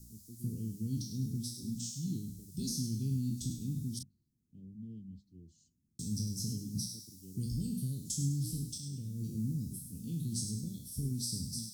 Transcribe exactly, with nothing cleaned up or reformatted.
for a rate increase each year, but this year they need to increase. With one cart to thirteen dollars a month, an increase of about forty cents.